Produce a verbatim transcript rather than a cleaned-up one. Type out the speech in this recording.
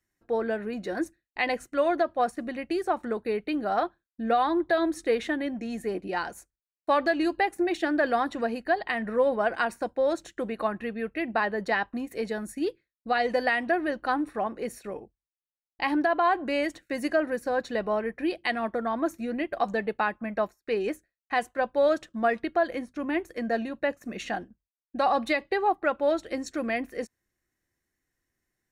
polar regions and explore the possibilities of locating a long-term station in these areas. For the LUPEX mission, the launch vehicle and rover are supposed to be contributed by the Japanese agency, while the lander will come from ISRO. Ahmedabad-based Physical Research Laboratory, an autonomous unit of the Department of Space, has proposed multiple instruments in the LUPEX mission. The objective of proposed instruments is